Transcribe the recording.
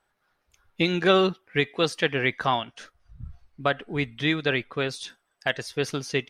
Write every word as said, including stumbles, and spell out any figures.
Ingle requested a recount, but withdrew the request at a special sitting.